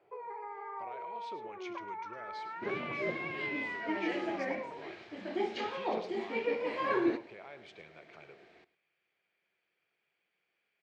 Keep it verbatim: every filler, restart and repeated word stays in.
But I also want you to address what motivation is. But this child, just figure this out. Okay, I understand that kind of